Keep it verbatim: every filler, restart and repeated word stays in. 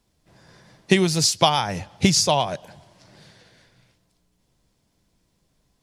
He was a spy. He saw it.